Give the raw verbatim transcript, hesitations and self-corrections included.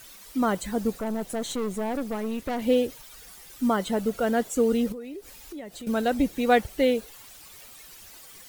माझ्या दुकानाचा शेजार वाईट आहे. माझ्या दुकानात चोरी होईल याची मला भीती वाटते.